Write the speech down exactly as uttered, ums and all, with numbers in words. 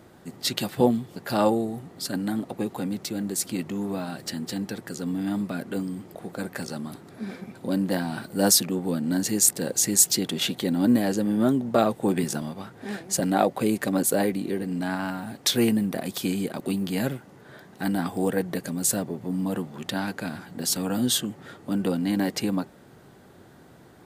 cike fom ka kawo, sannan akwai kwamiti wanda suke duba cancantar ka zama memba ɗin ko kar ka zama, wanda za su duba wannan sai su ce to shikenan wannan ya zama memba ko bai zama ba. Sannan akwai kamar tsari irin na training da ake yi a ƙungiyar, ana horar da kamar sababbin marubuta haka da sauransu, wanda wannan yana taimaka